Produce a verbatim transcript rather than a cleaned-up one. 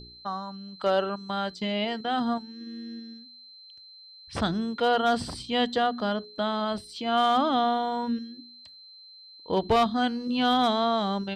कर्म चेदहम् शङ्करस्य च कर्ता स्याम् उपहन्यामि